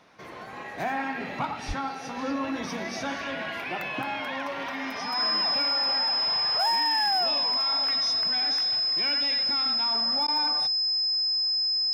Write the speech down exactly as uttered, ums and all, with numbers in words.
And Buckshot Saloon is in second. The Battle Orleans are in third. And Blue Mountain Express, here they come now. Watch.